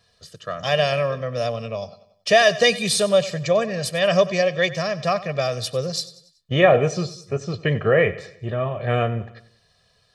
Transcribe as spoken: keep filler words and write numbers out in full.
It's the Tron. I, I don't remember that one at all. Chad, thank you so much for joining us, man. I hope you had a great time talking about this with us. Yeah, this is this has been great, you know, and